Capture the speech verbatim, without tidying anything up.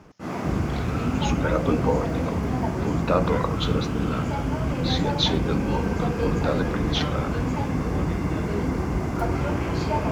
Superato il portico, voltato a crociera stellata, si accede al duomo dal portale principale.